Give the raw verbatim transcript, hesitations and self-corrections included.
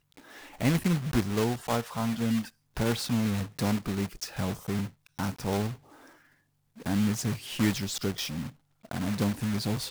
Anything below five hundred, personally, I don't believe it's healthy at all, and it's a huge restriction. And I don't think it's also